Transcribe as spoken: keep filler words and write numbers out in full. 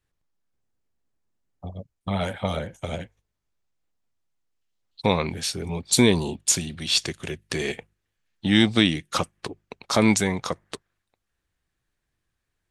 はい、はい、はい。そうなんです。もう常に追尾してくれて、ユーブイ カット、完全カット。